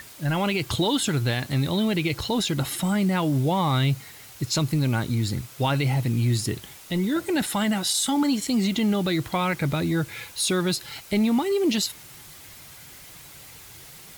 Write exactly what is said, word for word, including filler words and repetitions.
And I want to get closer to that, and the only way to get closer to find out why it's something they're not using, why they haven't used it. And you're going to find out so many things you didn't know about your product, about your service, and you might even just